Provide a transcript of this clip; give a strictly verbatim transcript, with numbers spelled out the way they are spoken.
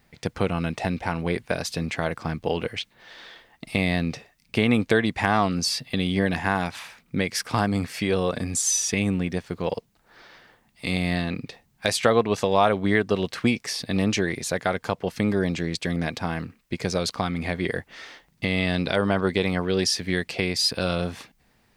to put on a ten pound weight vest and try to climb boulders. And gaining thirty pounds in a year and a half makes climbing feel insanely difficult. And I struggled with a lot of weird little tweaks and injuries. I got a couple finger injuries during that time because I was climbing heavier. And I remember getting a really severe case of